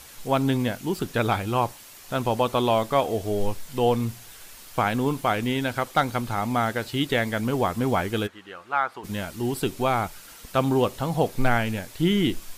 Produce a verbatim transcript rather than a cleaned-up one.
วันหนึ่งเนี่ยรู้สึกจะหลายรอบท่านผบ.ตร.ก็โอ้โหโดนฝ่ายนู้นฝ่ายนี้นะครับตั้งคำถามมาก็ชี้แจงกันไม่หวาดไม่ไหวกันเลยทีเดียวล่าสุดเนี่ยรู้สึกว่าตำรวจทั้งหกนายเนี่ยที่